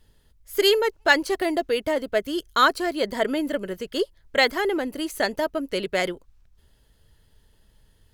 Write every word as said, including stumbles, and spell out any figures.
శ్రీమద్ పంచఖండ పీఠాధిపతి ఆచార్య ధర్మేంద్ర మృతికి ప్రధానమంత్రి సంతాపం తెలిపారు.